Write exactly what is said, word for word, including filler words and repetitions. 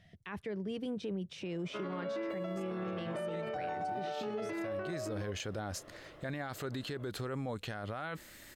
After leaving Jimmy Choo, she launched her new namesake brand. انگیز ظاهر شده است. یعنی افرادی که به طور مکرر